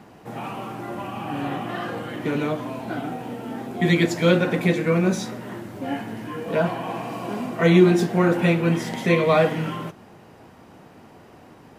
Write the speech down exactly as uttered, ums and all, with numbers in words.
Mm. You don't know? Uh-huh. You think it's good that the kids are doing this? Yeah. Yeah? Uh-huh. Are you in support of penguins staying alive? And